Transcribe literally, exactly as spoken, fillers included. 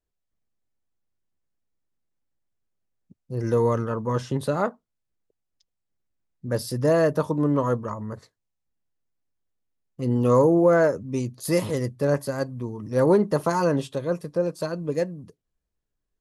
اللي هو ال اربعة وعشرين ساعة. بس ده تاخد منه عبرة عامة، ان هو بيتسحل الثلاث ساعات دول لو انت فعلا اشتغلت ثلاث ساعات بجد.